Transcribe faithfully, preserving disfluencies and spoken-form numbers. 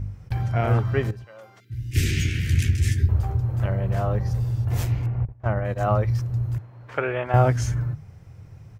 Uh, the previous round. Alright, Alex. Alright, Alex. Put it in, Alex.